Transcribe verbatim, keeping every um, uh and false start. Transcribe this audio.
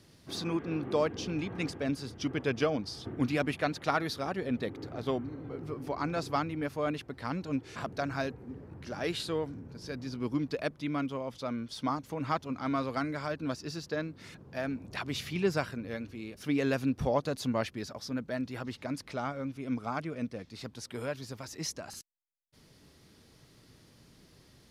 absoluten deutschen Lieblingsbands ist Jupiter Jones. Und die habe ich ganz klar durchs Radio entdeckt. Also woanders waren die mir vorher nicht bekannt und habe dann halt gleich so, das ist ja diese berühmte App, die man so auf seinem Smartphone hat und einmal so rangehalten, was ist es denn? Ähm, da habe ich viele Sachen irgendwie. three eleven Porter zum Beispiel ist auch so eine Band, die habe ich ganz klar irgendwie im Radio entdeckt. Ich habe das gehört, wie so, was ist das?